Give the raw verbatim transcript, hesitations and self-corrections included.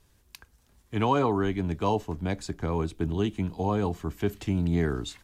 An oil rig in the Gulf of Mexico has been leaking oil for fifteen years.